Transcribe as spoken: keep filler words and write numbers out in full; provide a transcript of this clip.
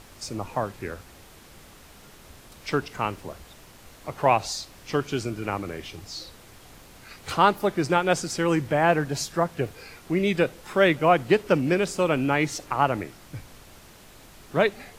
It's in the heart here. Church conflict across churches and denominations. Conflict is not necessarily bad or destructive. We need to pray, God, get the Minnesota nice out of me. Right?